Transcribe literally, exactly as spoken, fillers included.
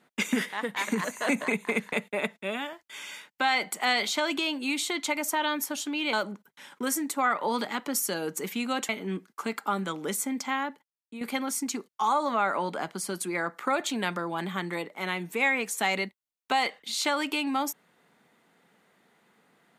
But uh, Shelly Gang, you should check us out on social media. Uh, listen to our old episodes. If you go to and click on the Listen tab, you can listen to all of our old episodes. We are approaching number one hundred, and I'm very excited. But Shelly Gang, most